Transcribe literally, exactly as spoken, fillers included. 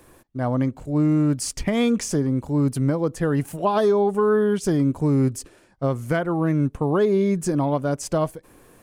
Now, it includes tanks, it includes military flyovers, it includes uh, veteran parades and all of that stuff.